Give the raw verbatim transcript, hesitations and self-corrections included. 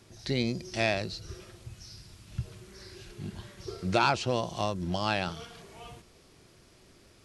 acting as Dasa of Maya.